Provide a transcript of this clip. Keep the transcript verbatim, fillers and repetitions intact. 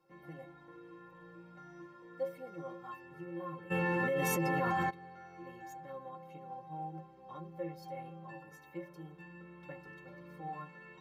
Philip. The funeral of Eulalie Millicent Yard leaves Belmont Funeral Home on Thursday, August fifteenth, twenty twenty-four,